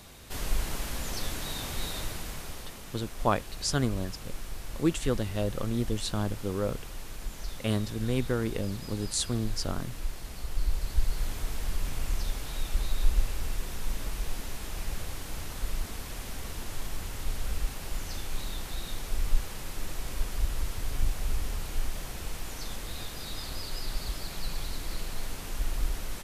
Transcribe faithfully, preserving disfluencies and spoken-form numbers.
was a quiet, sunny landscape, a wheat field ahead on either side of the road, and the Maybury Inn with its swinging sign.